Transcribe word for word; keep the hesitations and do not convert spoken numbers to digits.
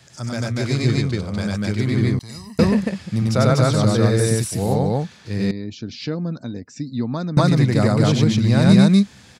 המאתגרים ביותר, המאתגרים ביותר, נמצא על ספרו של שרמן אלכסי, יומן המילים לגמרי של יאני,